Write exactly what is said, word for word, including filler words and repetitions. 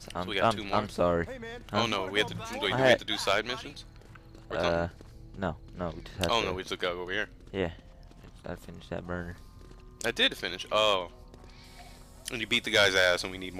I'm, so we got I'm, two more. I'm sorry. Hey, man. Oh no, we have to. Wait, do we have to do side missions? Or uh, no, no. We just have oh to, no, we just gotta go over here. Yeah, gotta finish that burner. I did finish. Oh, and you beat the guy's ass, and we need more.